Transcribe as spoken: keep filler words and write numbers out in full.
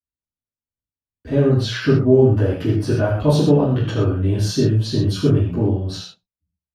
Parents should warn their kids about possible undertow near sieves in swimming pools.